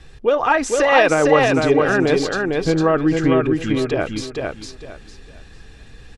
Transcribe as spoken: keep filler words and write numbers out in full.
Well, I said, well, I, said I wasn't, I in, wasn't earnest. in earnest. Penrod retreated, Penrod retreated a few steps. steps.